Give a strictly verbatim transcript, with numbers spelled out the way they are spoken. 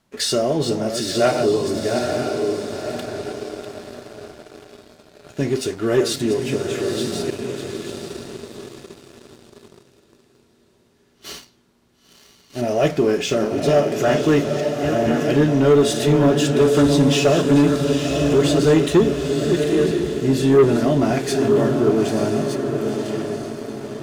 cells, and that's exactly what we got. I think it's a great steel choice for us. And I like the way it sharpens up. Frankly, I didn't notice too much difference in sharpening versus A two. Easier than L MAX and Dark Rivers lines.